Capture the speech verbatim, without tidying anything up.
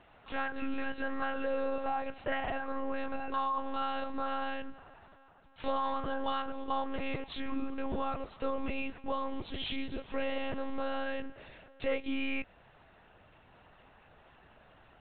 Trying to loosen my loop, like I said, I'm women on my mind. For the one who want me to choose, the one who stole me once, and she's a friend of mine. Take it.